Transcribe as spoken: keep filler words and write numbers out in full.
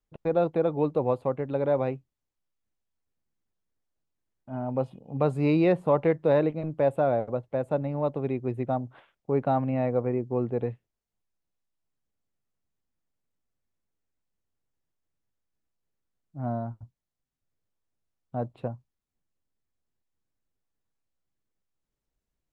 तेरा तेरा गोल तो बहुत सॉर्टेड लग रहा है भाई। हाँ, बस बस यही है, सॉर्टेड तो है लेकिन पैसा है, बस पैसा नहीं हुआ तो फिर ये किसी काम, कोई काम नहीं आएगा फिर ये गोल तेरे। हाँ। अच्छा।